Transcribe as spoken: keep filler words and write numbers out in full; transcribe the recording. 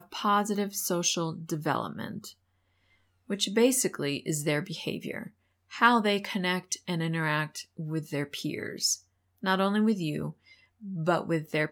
positive social development, which basically is their behavior, how they connect and interact with their peers, not only with you, but with their